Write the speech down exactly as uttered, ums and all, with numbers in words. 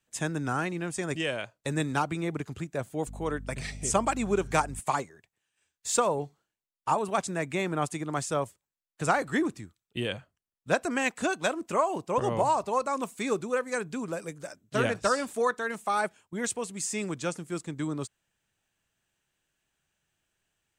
ten to nine, you know what I'm saying? Like, yeah. And then not being able to complete that fourth quarter, like somebody would have gotten fired. So I was watching that game and I was thinking to myself, because I agree with you. Yeah. Let the man cook. Let him throw. Throw Bro. the ball. Throw it down the field. Do whatever you got to do. Like, like that. Third, yes. and, third and four, third and five. We were supposed to be seeing what Justin Fields can do in those